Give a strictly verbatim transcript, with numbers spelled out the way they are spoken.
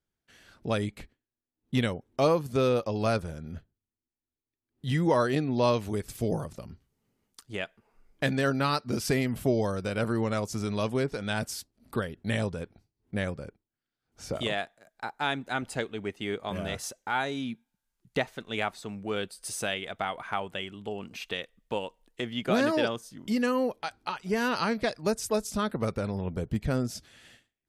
Like, you know, of the eleven, you are in love with four of them. Yep. And they're not the same four that everyone else is in love with, and that's great. Nailed it. Nailed it. So yeah, I, I'm I'm totally with you on yeah. this. I definitely have some words to say about how they launched it, but if you got well, anything else, you, you know, I, I, yeah, I've got. Let's let's talk about that a little bit, because